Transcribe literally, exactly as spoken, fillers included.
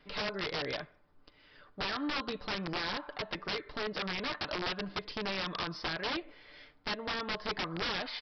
Calgary area. Wham will be playing Wrath at the Great Plains Arena at eleven fifteen a m on Saturday. Then Wham will take a rush